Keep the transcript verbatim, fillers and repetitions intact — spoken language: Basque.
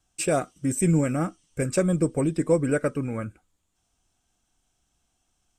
Gisa bizi nuena pentsamendu politiko bilakatu nuen.